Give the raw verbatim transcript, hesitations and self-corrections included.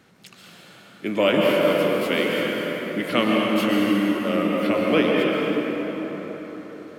In life, of faith, we come to uh, come late.